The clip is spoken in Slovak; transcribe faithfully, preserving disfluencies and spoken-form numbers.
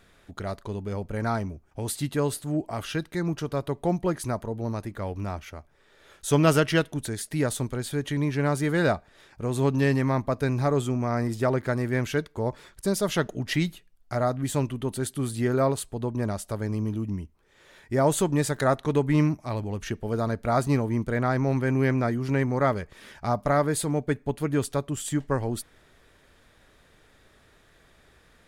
krátkodobého prenájmu, hostiteľstvu a všetkému, čo táto komplexná problematika obnáša. Som na začiatku cesty a som presvedčený, že nás je veľa. Rozhodne nemám patent na rozum a ani zďaleka neviem všetko, chcem sa však učiť a rád by som túto cestu zdieľal s podobne nastavenými ľuďmi. Ja osobne sa krátkodobým, alebo lepšie povedané prázdninovým prenájmom venujem na Južnej Morave a práve som opäť potvrdil status Superhost.